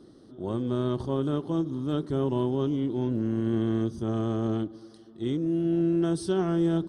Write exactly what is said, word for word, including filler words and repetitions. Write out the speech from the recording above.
وما خلق الذكر والأنثى إن سعيكم